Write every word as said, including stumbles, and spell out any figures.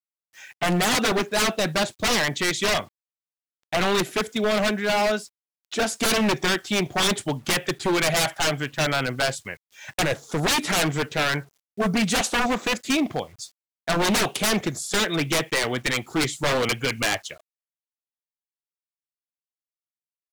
And now they're without their best player in Chase Young. At only five thousand one hundred dollars, just getting the thirteen points will get the two and a half times return on investment. And a three times return would be just over fifteen points. And we know Cam can certainly get there with an increased role in a good matchup.